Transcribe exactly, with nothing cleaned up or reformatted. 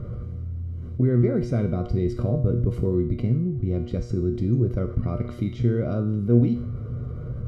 We are very excited about today's call, but before we begin, we have Jessie Ledoux with our product feature of the week.